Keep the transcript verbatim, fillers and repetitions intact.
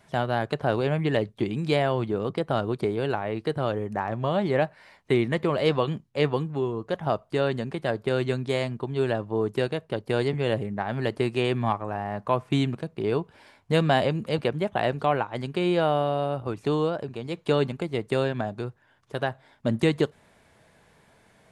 sao ta, cái thời của em giống như là chuyển giao giữa cái thời của chị với lại cái thời đại mới vậy đó. Thì nói chung là em vẫn em vẫn vừa kết hợp chơi những cái trò chơi dân gian cũng như là vừa chơi các trò chơi giống như là hiện đại, như là chơi game hoặc là coi phim các kiểu. Nhưng mà em em cảm giác là em coi lại những cái ờ, hồi xưa á, em cảm giác chơi những cái trò chơi mà kiểu sao ta, mình chơi trực